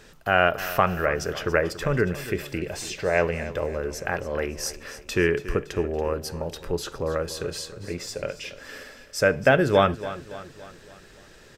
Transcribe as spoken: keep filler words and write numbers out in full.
a fundraiser to raise two hundred fifty Australian dollars at least to put towards multiple sclerosis research. So that is one.